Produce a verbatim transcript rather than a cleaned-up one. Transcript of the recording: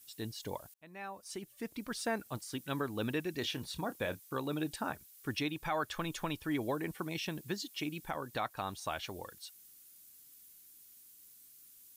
in-store. And now, save fifty percent on Sleep Number Limited Edition Smart Bed for a limited time. For J D Power twenty twenty-three award information, visit j d power dot com slash awards.